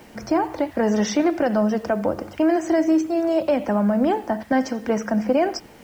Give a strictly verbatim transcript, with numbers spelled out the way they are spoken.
Театры разрешили продолжить работать. Именно с разъяснения этого момента начал пресс-конференцию